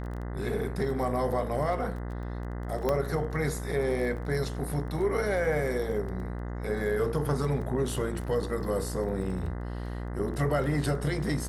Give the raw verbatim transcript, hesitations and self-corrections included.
é, tenho uma nova nora. Agora o que eu é, penso para o futuro é, é eu estou fazendo um curso aí de pós-graduação em... Eu trabalhei já trinta e